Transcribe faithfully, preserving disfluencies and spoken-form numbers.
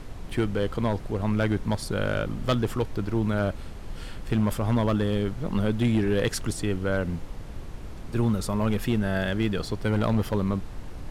YouTube-kanal hvor han legger ut masse veldig flotte dronefilmer, for han har veldig han har dyr, eksklusiv drone, så han lager fine videoer, så det vil jeg anbefale meg